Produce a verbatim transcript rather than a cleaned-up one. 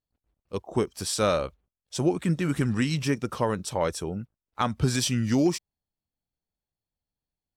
equipped to serve. So what we can do, we can rejig the current title and position your